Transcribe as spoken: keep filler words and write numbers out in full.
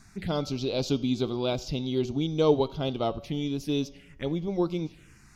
concerts at S O Bs over the last ten years. We know what kind of opportunity this is, and we've been working